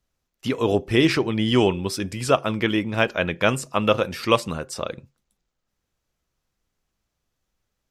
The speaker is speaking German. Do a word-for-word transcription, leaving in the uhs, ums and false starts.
Die Europäische Union muss in dieser Angelegenheit eine ganz andere Entschlossenheit zeigen.